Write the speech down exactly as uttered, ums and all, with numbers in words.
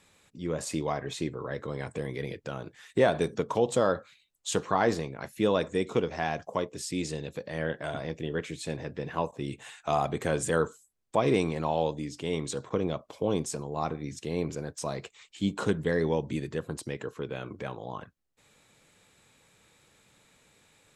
U S C wide receiver, right? Going out there and getting it done. Yeah, the, the Colts are surprising. I feel like they could have had quite the season if uh, Anthony Richardson had been healthy, uh, because they're fighting in all of these games. They're putting up points in a lot of these games, and it's like he could very well be the difference maker for them down the line.